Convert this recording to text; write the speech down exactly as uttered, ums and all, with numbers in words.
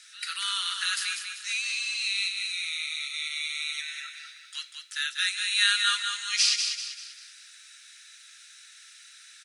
تبين الرشد